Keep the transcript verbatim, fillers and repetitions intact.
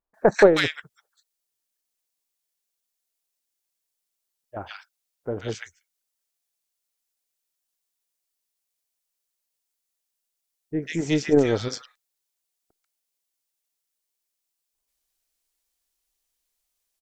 Bueno, Bueno, ya, perfecto. perfecto. Sí, sí, Sí, sí, sí, tienes tienes razón. razón.